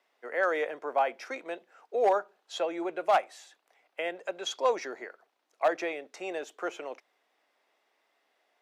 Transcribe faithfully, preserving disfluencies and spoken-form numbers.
your area and provide treatment or sell you a device. And a disclosure here, R J and Tina's personal